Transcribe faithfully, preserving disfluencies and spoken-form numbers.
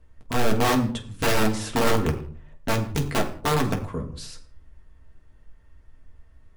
I want very slowly and pick up all the crumbs.